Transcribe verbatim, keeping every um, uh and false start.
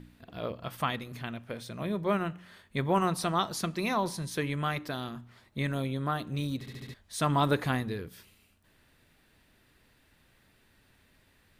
a, a fighting kind of person, or you're born on you're born on some something else, and so you might uh, you know you might need some other kind of